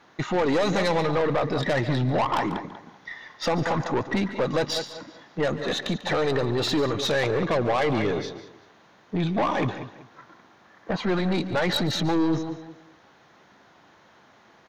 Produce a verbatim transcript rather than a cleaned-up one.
forty. The other thing I want to note about this guy, he's wide. Some come to a peak, but let's, you know, just keep turning him and you'll see what I'm saying. Look how wide he is. He's wide. That's really neat. Nice and smooth.